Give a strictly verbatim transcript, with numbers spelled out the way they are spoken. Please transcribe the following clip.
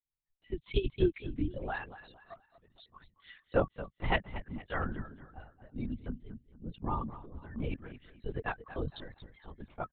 to see who can be the last. So, so pets had concern uh, that maybe something was wrong with our neighbor, so they got closer and held the truck